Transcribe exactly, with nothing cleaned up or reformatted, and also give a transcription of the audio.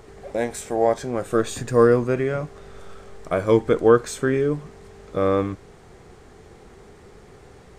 Thanks for watching my first tutorial video. I hope it works for you. Um,